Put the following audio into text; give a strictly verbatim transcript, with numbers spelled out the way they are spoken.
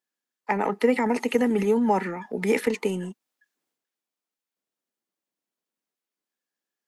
أنا قُلت لِك عملت كده مليون مرّة وبيقفل تاني.